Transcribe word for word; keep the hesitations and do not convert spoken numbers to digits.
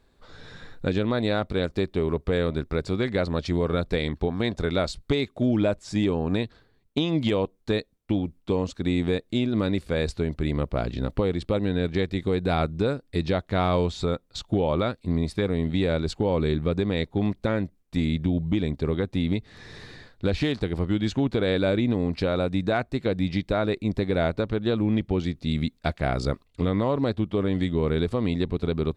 La Germania apre al tetto europeo del prezzo del gas, ma ci vorrà tempo, mentre la speculazione inghiotte tutto, scrive il Manifesto in prima pagina. Poi risparmio energetico e D A D, è già caos scuola, il Ministero invia alle scuole il vademecum, tanti i dubbi, le interrogativi. La scelta che fa più discutere è la rinuncia alla didattica digitale integrata per gli alunni positivi a casa. La norma è tuttora in vigore e le famiglie potrebbero